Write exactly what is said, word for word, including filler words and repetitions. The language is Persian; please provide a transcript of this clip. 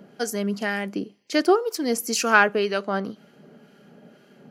باز نمی کردی؟ چطور میتونستی شوهر پیدا کنی؟